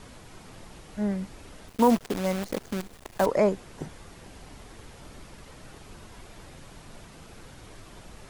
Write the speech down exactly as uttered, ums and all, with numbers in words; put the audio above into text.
مم. ممكن يعني، مش اكيد، اوقات.